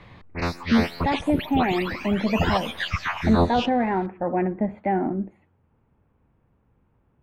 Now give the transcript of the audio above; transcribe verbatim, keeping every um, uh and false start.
He stuck his hand into the pouch and felt around for one of the stones.